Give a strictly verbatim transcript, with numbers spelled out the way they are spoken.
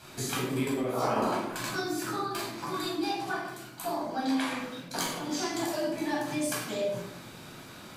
Because Colin, they're quite hot when you're trying to open up this bit.